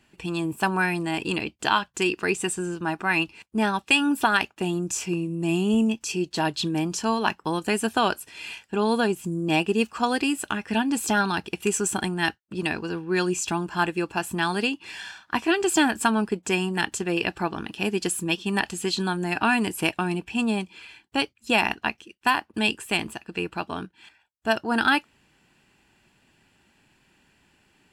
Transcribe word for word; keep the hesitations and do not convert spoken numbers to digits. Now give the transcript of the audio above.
opinion somewhere in the, you know, dark, deep recesses of my brain. Now, things like being too mean, too judgmental, like all of those are thoughts, but all those negative qualities, I could understand, like if this was something that, you know, was a really strong part of your personality, I can understand that someone could deem that to be a problem, okay? They're just making that decision on their own. It's their own opinion. But yeah, like that makes sense. That could be a problem. But when I